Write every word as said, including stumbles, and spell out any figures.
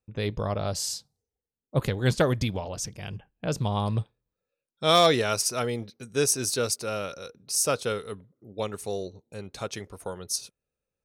they brought us... Okay, we're going to start with Dee Wallace again as Mom. Oh, yes. I mean, this is just uh, such a, a wonderful and touching performance